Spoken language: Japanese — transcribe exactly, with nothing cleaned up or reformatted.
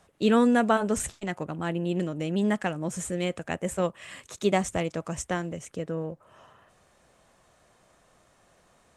いろんなバンド好きな子が周りにいるので、みんなからのおすすめとかってそう聞き出したりとかしたんですけど、